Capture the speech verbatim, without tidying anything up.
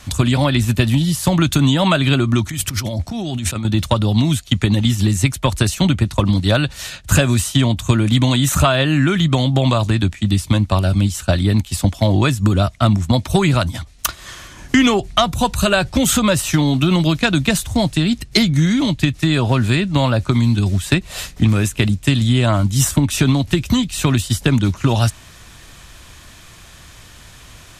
entre l'Iran et les États-Unis semble tenir malgré le blocus toujours en cours du fameux détroit d'Ormuz qui pénalise les exportations de pétrole mondial. Trêve aussi entre le Liban et Israël. Le Liban bombardé depuis des semaines par l'armée israélienne qui s'en prend au Hezbollah, un mouvement pro-iranien. Une eau impropre à la consommation. De nombreux cas de gastro-entérite aiguë ont été relevés dans la commune de Rousset. Une mauvaise qualité liée à un dysfonctionnement technique sur le système de chloration.